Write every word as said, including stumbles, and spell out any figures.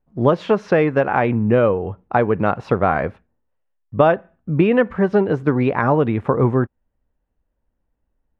Let's just say that I know I would not survive. But being in prison is the reality for over